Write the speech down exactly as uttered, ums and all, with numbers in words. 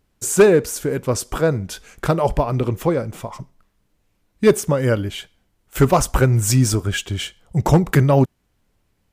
selbst für etwas brennt, kann auch bei anderen Feuer entfachen. Jetzt mal ehrlich, für was brennen Sie so richtig? Und kommt genau